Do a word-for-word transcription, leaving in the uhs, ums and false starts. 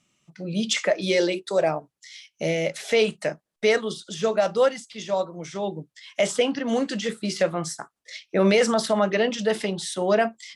política e eleitoral é, feita pelos jogadores que jogam o jogo, é sempre muito difícil avançar. Eu mesma sou uma grande defensora